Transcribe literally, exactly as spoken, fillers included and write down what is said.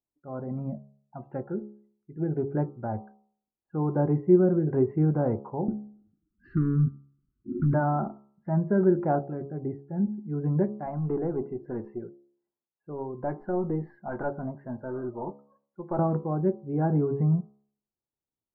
or any obstacle, it will reflect back. So the receiver will receive the echo. Hmm. The sensor will calculate the distance using the time delay which is received. So that's how this ultrasonic sensor will work. So for our project we are using